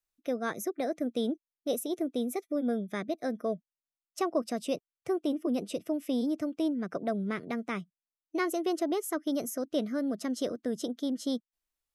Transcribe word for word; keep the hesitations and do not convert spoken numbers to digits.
kêu gọi giúp đỡ Thương Tín. Nghệ sĩ Thương Tín rất vui mừng và biết ơn cô. Trong cuộc trò chuyện, Thương Tín phủ nhận chuyện phung phí như thông tin mà cộng đồng mạng đăng tải. Nam diễn viên cho biết sau khi nhận số tiền hơn một trăm triệu từ Trịnh Kim Chi,